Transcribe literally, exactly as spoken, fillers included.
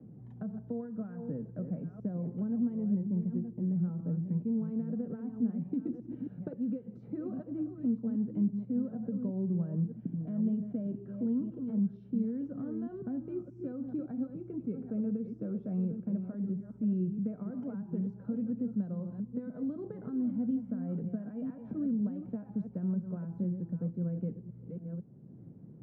Of four glasses. Okay, so one of mine is missing because it's in the house. I was drinking wine out of it last night. But you get two of these pink ones and two of the gold ones, and they say clink and cheers on them. Aren't these so cute? I hope you can see it because I know they're so shiny. It's kind of hard to see. They are glass. They're just coated with this metal. They're a little bit on the heavy side, but I actually like that for stemless glasses because I feel like it, you know,